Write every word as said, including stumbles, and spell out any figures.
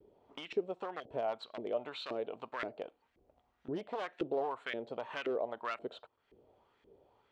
each of the thermal pads on the underside of the bracket. Reconnect the blower fan to the header on the graphics card.